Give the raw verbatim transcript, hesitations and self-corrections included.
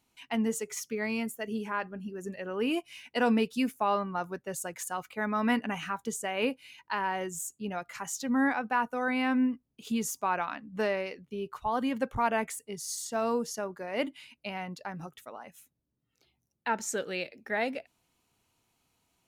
and this experience that he had when he was in Italy, it'll make you fall in love with this like self-care moment. And I have to say, as you know, a customer of Bathorium, he's spot on. The the quality of the products is so, so good, and I'm hooked for life. Absolutely. Greg,